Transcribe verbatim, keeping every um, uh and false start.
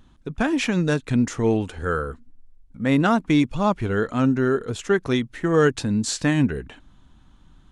The passion that controlled her may not be popular under a strictly Puritan standard.